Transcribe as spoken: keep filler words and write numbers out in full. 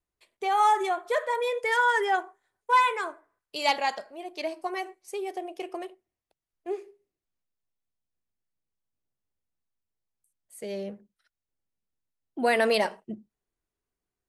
Te odio, yo también te odio. Bueno, y al rato, mira, ¿quieres comer? Sí, yo también quiero comer. Mm, sí. Bueno, mira,